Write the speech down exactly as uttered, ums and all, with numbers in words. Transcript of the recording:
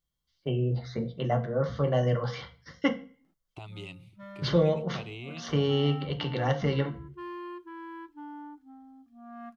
Sí, sí, y la peor fue la de Rusia. También, que fue muy Fue- uf, dispareja. sí, es que gracias, yo